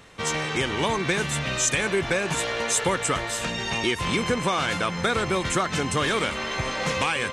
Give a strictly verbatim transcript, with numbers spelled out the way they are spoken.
In loan beds, standard beds, sport trucks. If you can find a better built truck than Toyota, buy it.